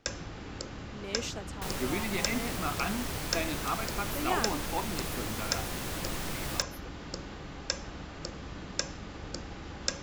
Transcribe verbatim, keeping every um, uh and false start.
Nee, Stadthafen. Ich würde dir endlich mal an, deinen Arbeitsplatz ja. sauber und ordentlich zu hinterlassen.